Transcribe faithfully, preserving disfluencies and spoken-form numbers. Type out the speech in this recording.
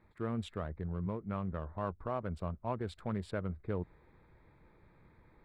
Drone strike in remote Nangarhar province on August twenty-seventh killed